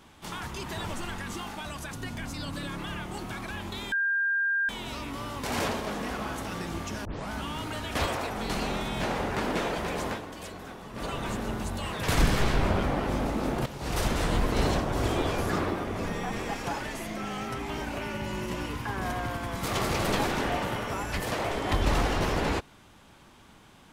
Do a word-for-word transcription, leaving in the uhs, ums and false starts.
Aquí tenemos una canción para los aztecas y los de la marabunta grande. No, ya basta de luchar. No, hombre, déjalos que peleen. Que están quietas, drogas por pistola.